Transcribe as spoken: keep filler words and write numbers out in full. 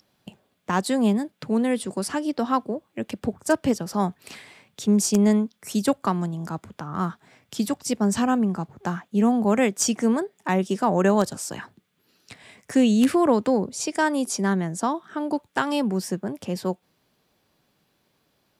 나중에는 돈을 주고 사기도 하고 이렇게 복잡해져서 김 씨는 귀족 가문인가 보다, 귀족 집안 사람인가 보다 이런 거를 지금은 알기가 어려워졌어요. 그 이후로도 시간이 지나면서 한국 땅의 모습은 계속